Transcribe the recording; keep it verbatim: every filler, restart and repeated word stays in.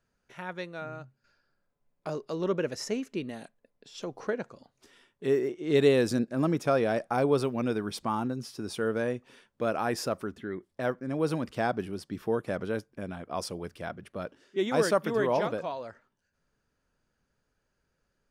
having a, a, a little bit of a safety net so critical. It, it is. And, and let me tell you, I, I wasn't one of the respondents to the survey, but I suffered through, every, and it wasn't with Kabbage, it was before Kabbage, I, and I also with Kabbage, but yeah, you were, I suffered you were through a all junk of it. Caller.